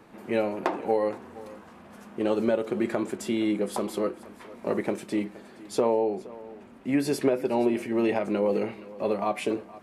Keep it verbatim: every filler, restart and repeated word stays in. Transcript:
you know, or, you know, the metal could become fatigue of some sort, or become fatigued. So use this method only if you really have no other other option.